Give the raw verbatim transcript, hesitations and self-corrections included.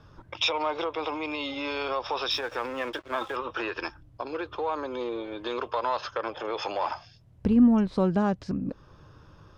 Cel mai greu pentru mine a fost aceea că mi-am pierdut prieteni. Am murit oameni din grupa noastră care nu trebuiau să moară. Primul soldat